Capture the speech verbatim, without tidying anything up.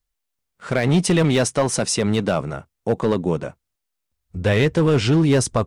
Хранителем я стал совсем недавно, около года. До этого жил я спокойно.